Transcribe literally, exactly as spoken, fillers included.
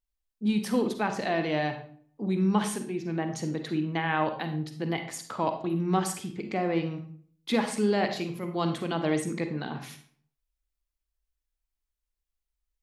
you talked about it earlier. We mustn't lose momentum between now and the next COP. We must keep it going. Just lurching from one to another isn't good enough.